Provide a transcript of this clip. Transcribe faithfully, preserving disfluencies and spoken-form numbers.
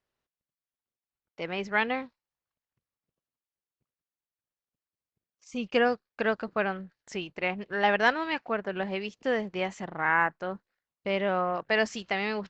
¿De Maze Runner? Sí, creo, creo que fueron, sí, tres. La verdad no me acuerdo, los he visto desde hace rato, pero, pero sí, también me